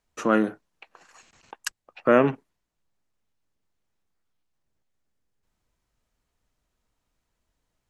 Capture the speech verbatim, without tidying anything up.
شويه. فاهم.